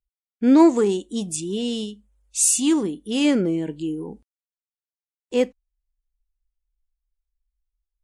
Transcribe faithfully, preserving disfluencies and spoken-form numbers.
новые идеи, силы и энергию. Это